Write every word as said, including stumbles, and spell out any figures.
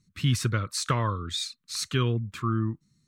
piece about stars skilled through